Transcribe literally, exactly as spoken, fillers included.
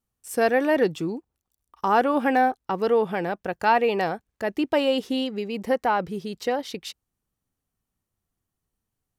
सरलऋजु, आरोहण अवरोहण प्रकारेण कतिपयैः विविधताभिः च शिक्षितः।